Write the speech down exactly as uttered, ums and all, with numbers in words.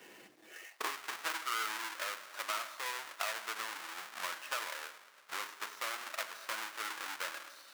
Tommaso Albinoni Marcello was the son of a senator in Venice.